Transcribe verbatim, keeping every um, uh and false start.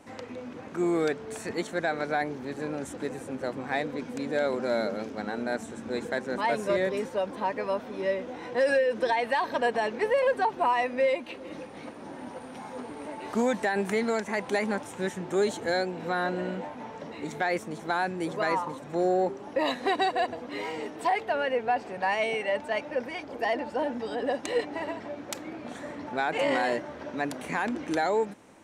Gut, ich würde aber sagen, wir sehen uns spätestens auf dem Heimweg wieder oder irgendwann anders zwischendurch, falls was mein passiert. Mein Gott, drehst du am Tag immer viel. Drei Sachen und dann, wir sehen uns auf dem Heimweg. Gut, dann sehen wir uns halt gleich noch zwischendurch irgendwann. Ich weiß nicht wann, ich wow. weiß nicht wo. Zeig doch mal den Waschel. Nein, der zeigt uns nicht seine Sonnenbrille. Warte mal, man kann glauben...